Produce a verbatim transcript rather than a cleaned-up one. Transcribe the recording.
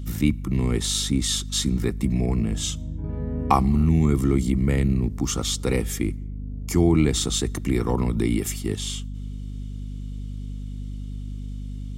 δείπνο εσείς συνδετημόνες, αμνού ευλογημένου που σας τρέφει κι όλες σας εκπληρώνονται οι ευχές.